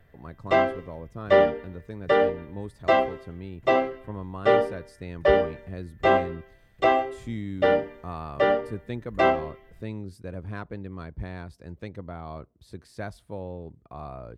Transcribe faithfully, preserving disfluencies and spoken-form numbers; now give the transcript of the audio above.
what my clients with all the time. And the thing that's been most helpful to me from a mindset standpoint has been to uh, to think about things that have happened in my past and think about successful uh,